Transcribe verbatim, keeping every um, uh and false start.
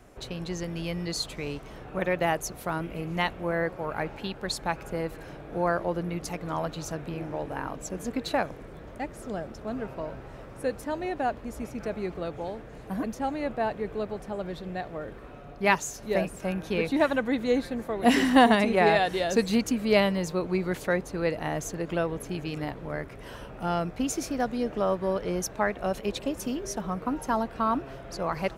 Changes in the industry, whether that's from a network or I P perspective, or all the new technologies that are being rolled out. So it's a good show. Excellent, wonderful. So tell me about P C C W Global, uh-huh. and tell me about your global television network. Yes, yes. Thank, thank you. But you have an abbreviation for which is G T V N, yeah. yes. So G T V N is what we refer to it as, so the Global T V Network. Um, P C C W Global is part of H K T, so Hong Kong Telecom, so our headquarters